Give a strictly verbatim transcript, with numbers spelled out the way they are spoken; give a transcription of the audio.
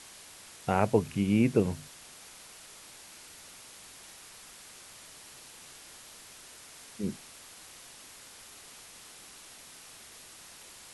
Ah, poquito.